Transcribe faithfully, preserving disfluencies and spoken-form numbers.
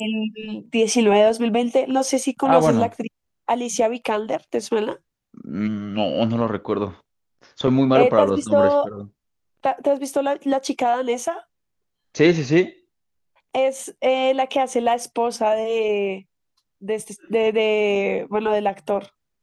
el diecinueve dos mil veinte. No sé si Ah, conoces la bueno, actriz Alicia Vikander, ¿te suena? mm, no, no lo recuerdo. Soy muy malo Eh, ¿te para has los nombres, visto, perdón. te, te has visto la, la chica danesa? Sí, sí, sí. Es eh, la que hace la esposa de, de, este- de, de, bueno, del actor.